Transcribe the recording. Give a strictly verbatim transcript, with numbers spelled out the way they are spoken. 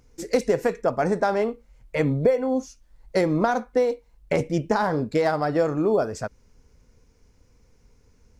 Este efecto aparece tamén en Venus, en Marte e Titán, que é a maior lúa de Saturno.